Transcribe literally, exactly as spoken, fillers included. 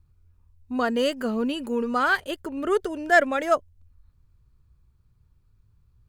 મને ઘઉંની ગુણમાં એક મૃત ઉંદર મળ્યો.